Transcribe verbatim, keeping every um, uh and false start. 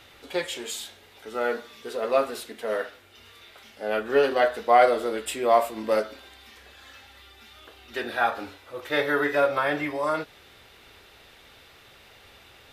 the pictures, because I this I love this guitar, and I'd really like to buy those other two off them, but it didn't happen. Okay, here we got ninety-one.